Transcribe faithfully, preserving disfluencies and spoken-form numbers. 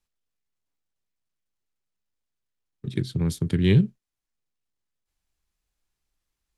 Oye, suena bastante bien.